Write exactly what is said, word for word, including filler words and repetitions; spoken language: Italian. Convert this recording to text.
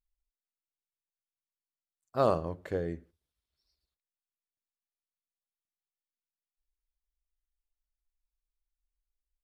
Ah, ok.